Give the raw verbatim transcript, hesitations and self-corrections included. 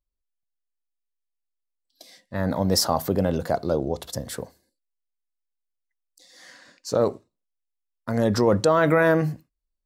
And on this half, we're going to look at low water potential. So I'm going to draw a diagram